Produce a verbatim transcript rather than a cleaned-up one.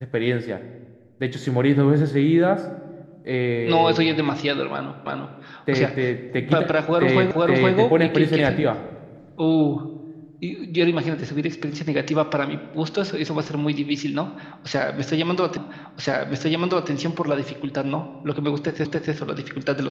experiencia. De hecho, si morís dos veces seguidas, No, eso ya es eh, demasiado, hermano, hermano. O te, sea, te, te para, quita, para jugar un juego, te, jugar un te, te juego pone que, que, experiencia que negativa. Uh, y yo imagínate, subir experiencia negativa para mi gusto, eso, eso va a ser muy difícil, ¿no? O sea, me estoy llamando la, o sea, me estoy llamando la atención por la dificultad, ¿no? Lo que me gusta es, es eso, la dificultad de los